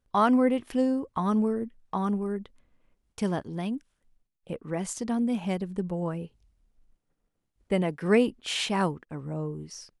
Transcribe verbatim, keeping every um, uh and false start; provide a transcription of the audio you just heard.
Onward it flew, onward, onward, till at length it rested on the head of the boy. Then a great shout arose.